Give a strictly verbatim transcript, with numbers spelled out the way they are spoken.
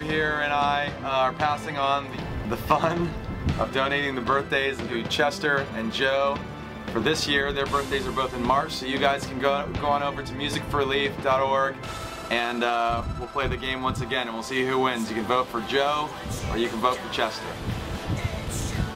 Here and I are passing on the, the fun of donating the birthdays to Chester and Joe for this year. Their birthdays are both in March, so you guys can go, go on over to music for relief dot org and uh, we'll play the game once again and we'll see who wins. You can vote for Joe or you can vote for Chester.